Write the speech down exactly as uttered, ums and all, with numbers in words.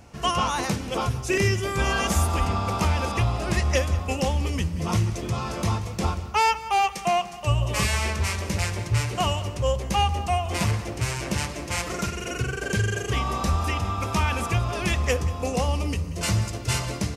She's really sweet, the finest girl you ever want to meet. Oh, oh, oh, oh. Oh, oh, oh, oh. The finest girl you ever want to meet.